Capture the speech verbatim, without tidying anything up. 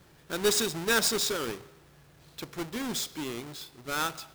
And this is necessary to produce beings that